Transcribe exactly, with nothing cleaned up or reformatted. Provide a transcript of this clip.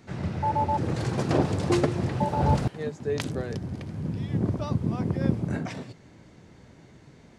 Can't stay bright. Keep up, fucking.